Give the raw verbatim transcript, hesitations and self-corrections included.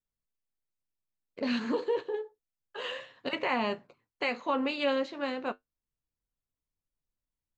เอ้ยแต่แต่คนไม่เยอะใช่ไหมแบบ